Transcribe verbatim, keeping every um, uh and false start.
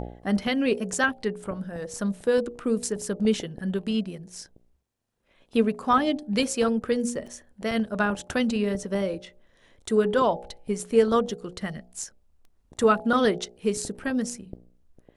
and Henry exacted from her some further proofs of submission and obedience. He required this young princess, then about twenty years of age, to adopt his theological tenets, to acknowledge his supremacy,